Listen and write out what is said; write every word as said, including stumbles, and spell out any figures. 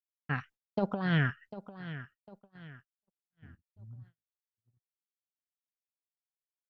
ค่ะเจ้ากล้าเจ้ากล้าเจ้ากล้าเจ้ากล้า